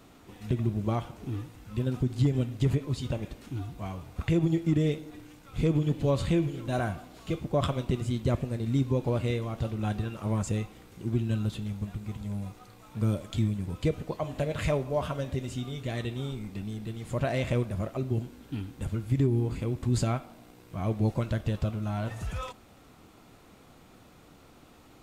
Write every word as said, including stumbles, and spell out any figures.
déglu bu baax. dinañ ko jéem a jëfe aussi tamit. waaw xeebuñu idée xeebuñu poos xeebuñu dara képp koo xamante ni si jàpp nga ni lii boo ko waxee waa Taddoula dinañ avancé ubbil nañ la suñuy buntu ngir ñu nga kiiwuñu ko képp ku am tamit xew boo xamante ni si nii gars yi dañuy dañuy dañuy photo ay xew defar album. defal vidéo xew tout ça waaw boo contacté Taddoula